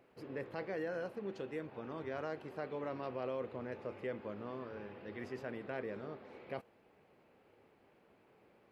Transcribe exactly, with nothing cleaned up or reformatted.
Destaca ya desde hace mucho tiempo, ¿no? Que ahora quizá cobra más valor con estos tiempos, ¿no? De, de crisis sanitaria, ¿no? Que